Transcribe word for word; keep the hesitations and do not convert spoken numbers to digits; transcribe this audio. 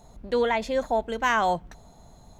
ดูรายชื่อครบหรือเปล่า